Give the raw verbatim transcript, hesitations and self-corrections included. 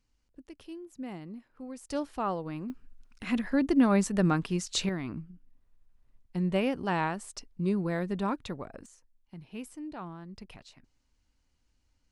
But the king's men, who were still following, had heard the noise of the monkeys cheering, and they at last knew where the doctor was, and hastened on to catch him.